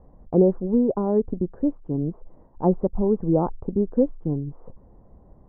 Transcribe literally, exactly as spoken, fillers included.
And if we are to be Christians, I suppose we ought to be Christians.